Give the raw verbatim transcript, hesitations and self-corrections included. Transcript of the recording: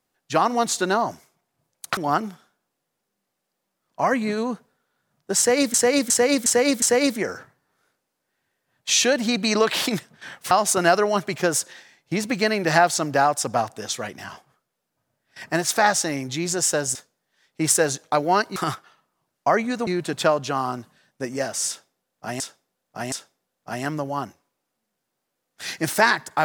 John wants to know, one, are you the save, save, save, save, Savior? Should he be looking for else another one? Because he's beginning to have some doubts about this right now. And it's fascinating. Jesus says, he says, I want you, are you the one to tell John that yes, I am, I am, I am the one. In fact, I